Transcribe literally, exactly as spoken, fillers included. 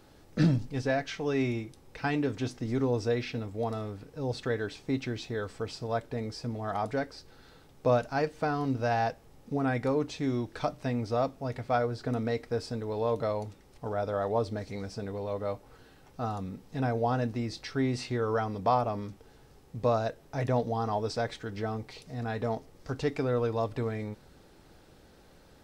is actually kind of just the utilization of one of Illustrator's features here for selecting similar objects. But I've found that when I go to cut things up, like if I was going to make this into a logo, or rather I was making this into a logo, um, and I wanted these trees here around the bottom, but I don't want all this extra junk, and I don't particularly love doing